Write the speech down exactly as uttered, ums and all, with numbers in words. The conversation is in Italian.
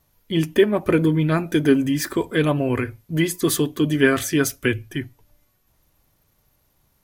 Il tema predominante del disco è l'amore, visto sotto diversi aspetti.